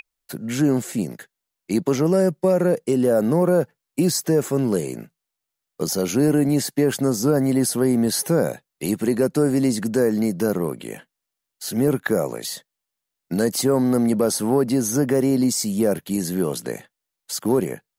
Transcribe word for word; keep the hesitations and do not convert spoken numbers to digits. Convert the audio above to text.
Джим Финк и пожилая пара Элеонора и Стефан Лейн. Пассажиры неспешно заняли свои места и приготовились к дальней дороге. Смеркалось. На темном небосводе загорелись яркие звезды. Вскоре